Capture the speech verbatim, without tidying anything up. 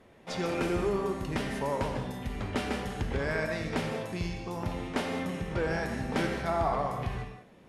You're looking for burning people, burning the car.